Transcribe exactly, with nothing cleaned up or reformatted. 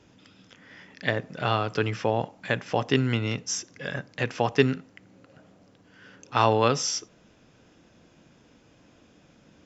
at uh twenty four at fourteen minutes at, at fourteen hours